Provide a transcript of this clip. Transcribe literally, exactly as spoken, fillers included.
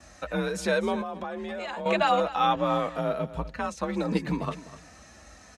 Äh, ist ja immer mal bei mir. Ja, und, genau. Äh, aber äh, Podcast habe ich noch nie gemacht.